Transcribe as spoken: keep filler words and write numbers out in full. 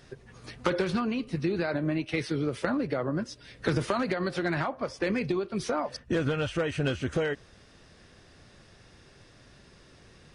But there's no need to do that in many cases with the friendly governments, because the friendly governments are going to help us. They may do it themselves. The administration has declared